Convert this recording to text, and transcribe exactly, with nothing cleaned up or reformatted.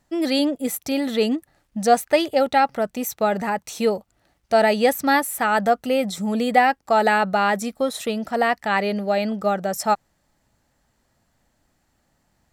Ring still ring जस्तै एउटा प्रतिस्पर्धा थियो, तर यसमा साधकले झुलिँदा कलाबाजीको शृङ्खला कार्यान्वयन गर्दछ।